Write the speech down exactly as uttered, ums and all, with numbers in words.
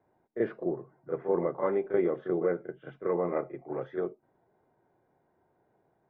És curt, de forma cònica i el seu vèrtex es troba en l'articulació